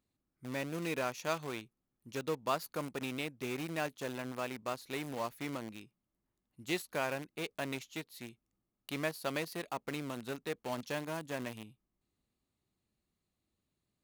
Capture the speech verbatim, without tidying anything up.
ਮੈਨੂੰ ਨਿਰਾਸ਼ਾ ਹੋਈ ਜਦੋਂ ਬੱਸ ਕੰਪਨੀ ਨੇ ਦੇਰੀ ਨਾਲ ਚੱਲਣ ਵਾਲੀ ਬੱਸ ਲਈ ਮੁਆਫ਼ੀ ਮੰਗੀ, ਜਿਸ ਕਾਰਨ ਇਹ ਅਨਿਸ਼ਚਿਤ ਸੀ ਕਿ ਮੈਂ ਸਮੇਂ ਸਿਰ ਆਪਣੀ ਮੰਜ਼ਿਲ 'ਤੇ ਪਹੁੰਚਾਂਗਾ ਜਾਂ ਨਹੀਂ।